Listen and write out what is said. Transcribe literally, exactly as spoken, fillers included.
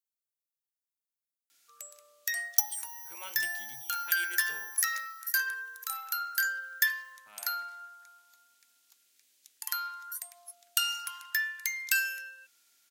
ひゃくまんでギリギリ足りると思う。はい。